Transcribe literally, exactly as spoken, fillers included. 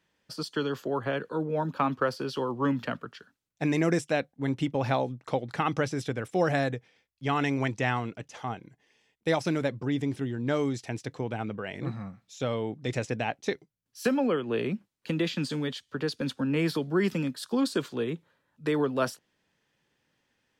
to their forehead or warm compresses or room temperature. And they noticed that when people held cold compresses to their forehead, yawning went down a ton. They also know that breathing through your nose tends to cool down the brain. Mm-hmm. So they tested that too. Similarly, conditions in which participants were nasal breathing exclusively, they were less.